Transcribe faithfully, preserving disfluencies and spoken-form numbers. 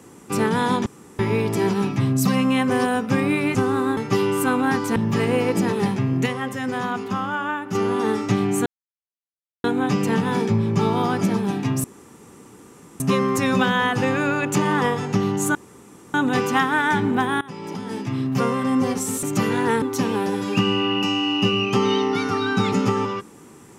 Time, free time, swinging the breeze on, summertime, playtime, dance in the park time, summertime, more time, skip to my loo time, summertime, my time, fun in this time, time.